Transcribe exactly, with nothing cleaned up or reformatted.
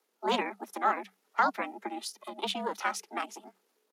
Later, with Denard, Halpern produced an issue of Task magazine.